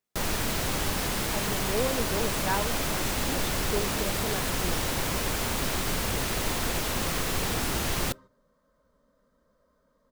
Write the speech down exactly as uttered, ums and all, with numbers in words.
As in moaie jonge frou waard fierst donkere fan achteren.